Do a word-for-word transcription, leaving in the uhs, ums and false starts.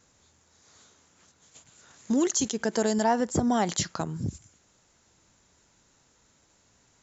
мультики которые нравятся мальчикам